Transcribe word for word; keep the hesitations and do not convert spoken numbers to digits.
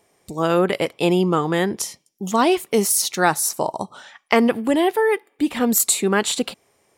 explode at any moment. Life is stressful. And whenever it becomes too much to